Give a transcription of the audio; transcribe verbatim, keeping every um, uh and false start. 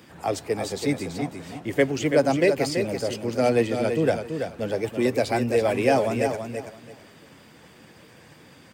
als que necessitin, no? I fer possible també que si en el transcurs de la legislatura doncs aquests projectes han de variar o han de